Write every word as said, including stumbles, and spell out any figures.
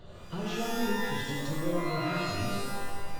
I shall be interested to know what happens.